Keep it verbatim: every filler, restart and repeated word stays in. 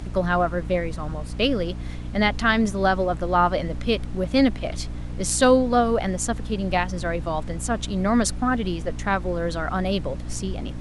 however, varies almost daily, and at times the level of the lava in the pit within a pit is so low and the suffocating gases are evolved in such enormous quantities that travelers are unable to see anything.